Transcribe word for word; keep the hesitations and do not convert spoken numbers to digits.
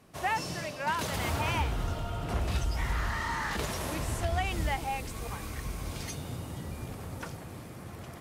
Festering rot in ahead. We've slain the hexed one.